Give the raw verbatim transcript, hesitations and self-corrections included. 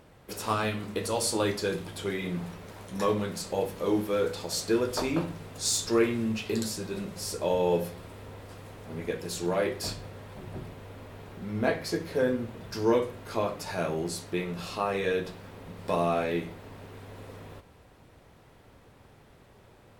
Time, it's oscillated between moments of overt hostility, strange incidents of, let me get this right, Mexican drug cartels being hired by